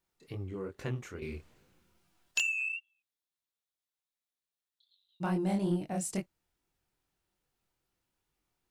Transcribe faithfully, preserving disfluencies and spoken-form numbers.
in your country. By many as